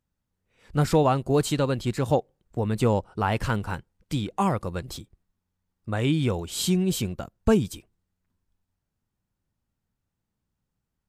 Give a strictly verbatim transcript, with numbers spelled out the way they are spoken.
那说完国旗的问题之后，我们就来看看第二个问题，没有星星的背景。